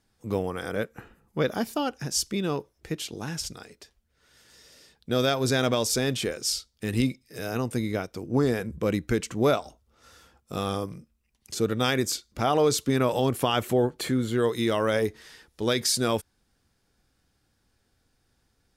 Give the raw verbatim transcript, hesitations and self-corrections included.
going at it. Wait, I thought Espino pitched last night. No, that was Anibal Sanchez. And he, I don't think he got the win, but he pitched well. Um, so tonight it's Paolo Espino, oh and five, four point two oh E R A. Blake Snell,